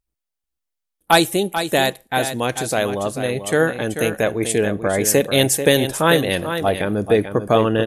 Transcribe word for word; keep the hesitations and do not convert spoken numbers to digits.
I think I that think as that much as, as I love nature, nature and think that we should embrace it and spend time in it, like I'm a big proponent